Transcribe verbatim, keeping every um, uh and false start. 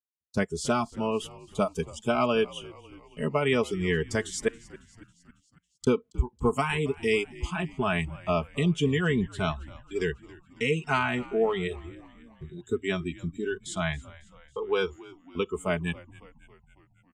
Texas Southmost, South Texas College, everybody else in the area, Texas State, to pr provide a pipeline of engineering talent, either A I-oriented, it could be on the computer science, but with liquefied natural